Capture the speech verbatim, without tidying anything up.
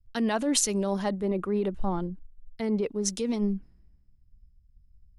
Another signal had been agreed upon, and it was given.